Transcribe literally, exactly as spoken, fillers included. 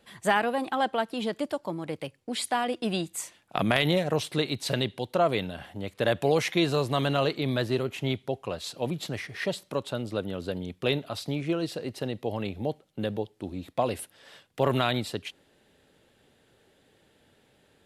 Zároveň ale platí, že tyto komodity už stály i víc. A méně rostly i ceny potravin. Některé položky zaznamenaly i meziroční pokles. O víc než šest procent zlevnil zemní plyn a snížily se i ceny pohonných hmot nebo tuhých paliv. V porovnání se